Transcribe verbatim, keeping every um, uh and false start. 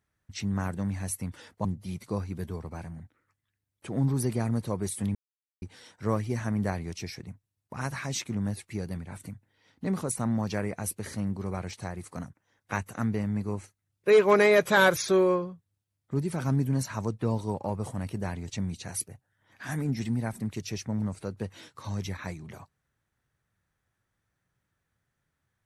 چین مردمی هستیم با دیدگاهی به دور و برمون. تو اون روز گرم تابستونی راهی همین دریاچه شدیم. بعد هشت کیلومتر پیاده میرفتیم. نمیخواستم ماجرای اسب خنگو رو براش تعریف کنم. قطعاً بهم میگفت ریغونه ترسو. رودی فقط میدونست هوا داغ و آب خنک دریاچه میچسبه. همینجوری میرفتیم که چشممون افتاد به کاج هیولا.